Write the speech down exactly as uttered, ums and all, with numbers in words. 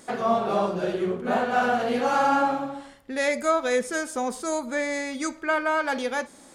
Les gorées se sont sauvées, youpla la la lirette.